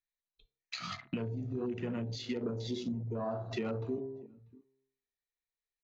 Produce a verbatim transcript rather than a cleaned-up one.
La ville de Recanati a bâti son opéra Teatro